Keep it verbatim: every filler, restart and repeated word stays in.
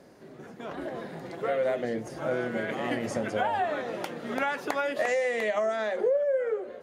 Whatever that means. That doesn't make any sense at all. Congratulations! Hey, all right. Woo!